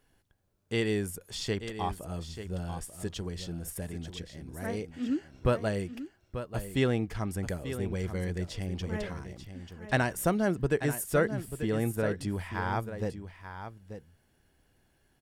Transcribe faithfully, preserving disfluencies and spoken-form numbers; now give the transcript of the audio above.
it is shaped it off is of shaped the off situation, of the, the setting situation that you're in, right? right? Mm-hmm. But like, mm-hmm. but like, a feeling comes and goes. They waver, they change over time. They change over time. And I sometimes, but there and is I, certain feelings that I do have that, that do have that